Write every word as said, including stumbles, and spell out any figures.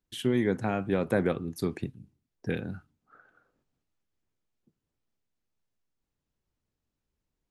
说一个他比较代表的作品。对，